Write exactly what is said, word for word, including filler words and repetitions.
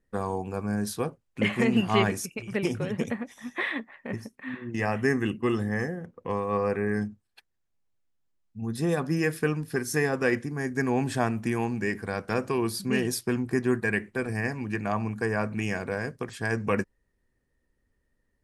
रहा होऊंगा मैं इस वक्त, लेकिन जी हाँ इसकी बिल्कुल। इसकी यादें बिल्कुल हैं। और मुझे अभी ये फिल्म फिर से याद आई थी, मैं एक दिन ओम शांति ओम देख रहा था, तो उसमें जी इस फिल्म के जो डायरेक्टर हैं, मुझे नाम उनका याद नहीं आ रहा है, पर शायद बड़े